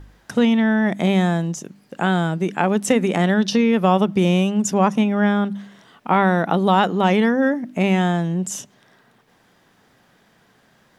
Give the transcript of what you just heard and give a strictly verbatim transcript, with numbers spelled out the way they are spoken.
cleaner, and uh, the I would say the energy of all the beings walking around are a lot lighter, and